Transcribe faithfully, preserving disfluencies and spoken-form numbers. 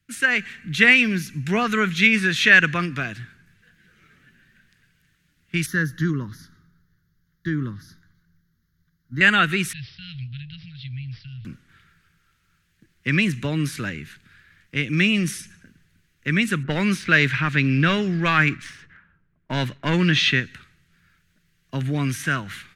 say James, brother of Jesus, shared a bunk bed. He says doulos. Doulos. The N I V says servant, but it doesn't actually mean servant. It means bond slave. It means, it means a bond slave having no right of ownership of oneself.